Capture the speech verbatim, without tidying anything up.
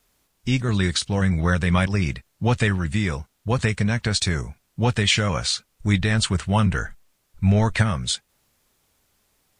Eagerly exploring where they might lead, what they reveal, what they connect us to, what they show us, we dance with wonder. More comes.